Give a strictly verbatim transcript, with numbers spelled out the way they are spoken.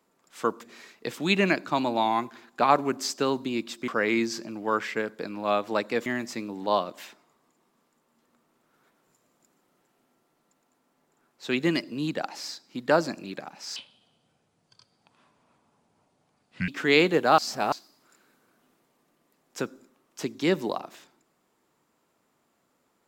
For if we didn't come along, God would still be experiencing praise and worship and love, like experiencing love. So he didn't need us. He doesn't need us. He created us to, to give love.